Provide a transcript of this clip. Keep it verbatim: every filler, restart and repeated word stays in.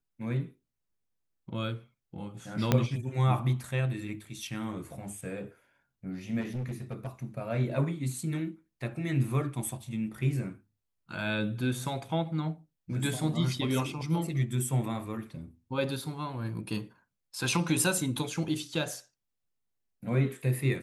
Oui, Ouais. Bon, c'est pff, un non, mais choix plus ou moins je- arbitraire des électriciens euh, français. Euh, j'imagine que c'est pas partout pareil. Ah oui, et sinon, t'as combien de volts en sortie d'une prise? euh, deux cent trente, non? Ou deux cent deux cent vingt, je dix, il crois y a que eu un c'est, je crois que c'est changement. du deux cent vingt volts. Ouais, deux cent vingt, ouais, ok. Sachant que ça, c'est une tension efficace. Oui, tout à fait.